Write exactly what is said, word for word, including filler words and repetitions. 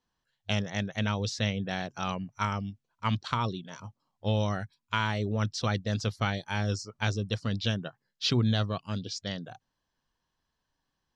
and and and I was saying that um I'm I'm poly now, or I want to identify as as a different gender, she would never understand that.